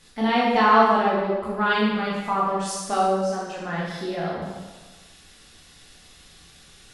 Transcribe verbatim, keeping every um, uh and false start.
And I vow that I will grind my father's foes under my heel.